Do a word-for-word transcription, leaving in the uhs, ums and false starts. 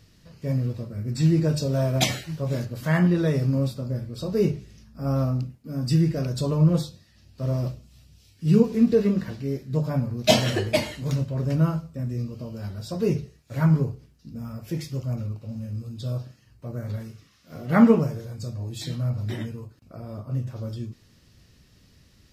त्यहाँनिर तपाईहरुको जीविका चलाएर तपाईहरुको फ्यामिलीलाई हेर्नुहोस्, तपाईहरुको सबै जीविकालाई चलाउनुहोस्। तर यो इन्टरिम खालके दोकानहरु तपाईहरुले गर्नु पर्दैन। त्यहाँदेखिको तपाईहरुलाई सबै राम्रो फिक्स दोकानहरु पाउने हुनुहुन्छ, तपाईहरुलाई राम्रो भएर जान्छ भविष्यमा भन्ने मेरो अनित थापाज्यू